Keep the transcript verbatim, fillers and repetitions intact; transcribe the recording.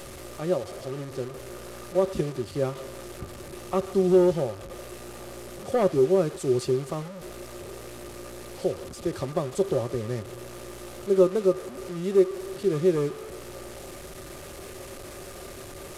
哎呦，黄明真，我停伫遐，啊，拄好吼，看到我的左前方，吼，这个扛棒足大柄呢，那个那个，伊迄个迄个迄个。